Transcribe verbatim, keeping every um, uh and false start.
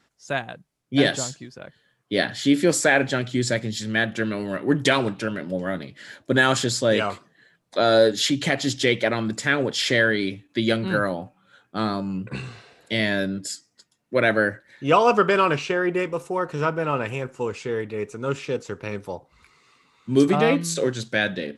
sad. Yes. John Cusack. Yeah, she feels sad at John Cusack, and she's mad at Dermot Mulroney. We're done with Dermot Mulroney, but now it's just like yeah. uh, she catches Jake out on the town with Sherry, the young mm. girl, um, and whatever. Y'all ever been on a Sherry date before? Because I've been on a handful of Sherry dates, and those shits are painful. Movie um, dates or just bad dates?